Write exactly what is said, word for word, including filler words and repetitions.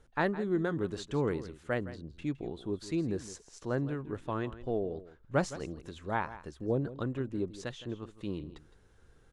And we remember the stories of friends and pupils who have seen this slender, refined Pole wrestling with his wrath as one under the obsession of a fiend.